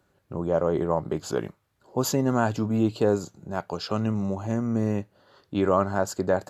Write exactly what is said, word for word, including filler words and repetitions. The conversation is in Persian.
نوگرای ایران بگذاریم. حسین محجوبی یکی از نقاشان مهم ایران هست که در